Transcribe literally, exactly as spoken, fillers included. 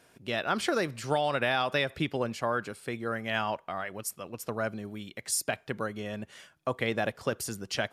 get. I'm sure they've drawn it out. They have people in charge of figuring out, all right, what's the what's the revenue we expect to bring in? Okay, that eclipses the check